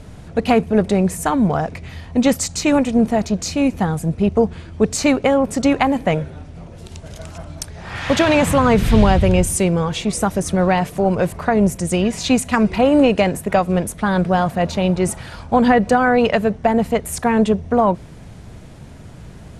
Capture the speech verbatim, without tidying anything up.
were capable of doing some work, and just two hundred thirty-two thousand people were too ill to do anything. Well, joining us live from Worthing is Sue Marsh, who suffers from a rare form of Crohn's disease. She's campaigning against the government's planned welfare changes on her Diary of a Benefit Scrounger blog.